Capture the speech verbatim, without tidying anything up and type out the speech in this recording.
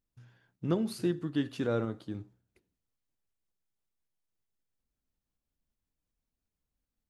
Não sei por que tiraram aquilo.